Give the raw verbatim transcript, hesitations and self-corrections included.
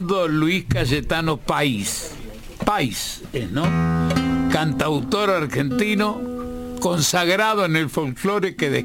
Luis Cayetano País, País, ¿no? Cantautor argentino, consagrado en el folclore que